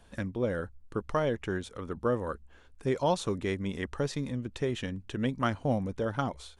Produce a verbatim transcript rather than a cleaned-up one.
and Blair, proprietors of the Brevort. They also gave me a pressing invitation to make my home at their house.